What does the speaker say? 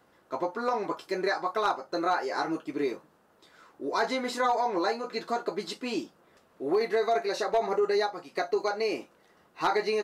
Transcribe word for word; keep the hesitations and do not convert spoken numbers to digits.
kapapelong baki kendria bakla batanra ya armut kibreo u aje misra ong laingut kit khot ke B J P we driver kila syabam hadu daya baki katu kat ni ha gajing